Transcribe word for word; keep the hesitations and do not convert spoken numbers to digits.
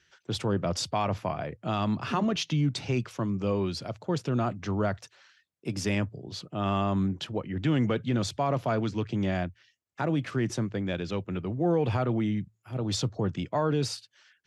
the story about Spotify. Um, how much do you take from those? Of course, they're not direct examples um, to what you're doing, but you know, Spotify was looking at how do we create something that is open to the world? How do we how do we support the artist?